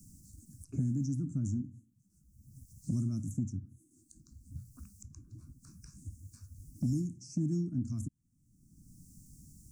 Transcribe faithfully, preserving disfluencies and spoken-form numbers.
Cambridge is the present. What about the future? Meat, Shudu, and coffee.